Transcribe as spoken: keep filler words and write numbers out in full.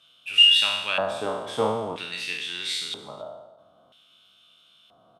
就是相关生生物的那些知识什么的。